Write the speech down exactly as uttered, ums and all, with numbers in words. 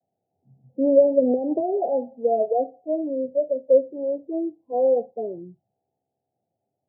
He was a member of the Western Music Association's Hall of Fame.